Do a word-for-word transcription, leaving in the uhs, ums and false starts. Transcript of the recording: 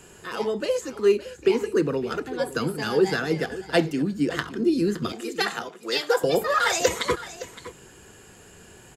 Uh, well, basically, basically, what a lot of people don't know is that I do, I do happen to use monkeys to help with the whole process.